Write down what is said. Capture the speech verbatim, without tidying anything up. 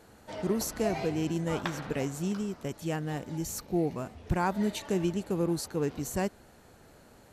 Русская балерина из Бразилии Татьяна Лескова, правнучка великого русского писателя